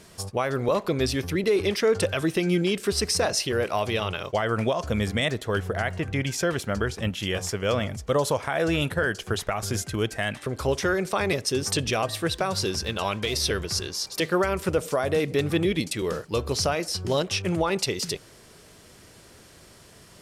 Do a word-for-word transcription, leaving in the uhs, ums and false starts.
Wyvern Welcome is your three-day intro to everything you need for success here at Aviano. Wyvern Welcome is mandatory for active duty service members and G S civilians, but also highly encouraged for spouses to attend. From culture and finances to jobs for spouses and on-base services. Stick around for the Friday Benvenuti tour, local sites, lunch, and wine tasting.